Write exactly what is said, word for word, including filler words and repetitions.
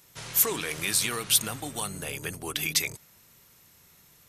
Froling is Europe's number one name in wood heating.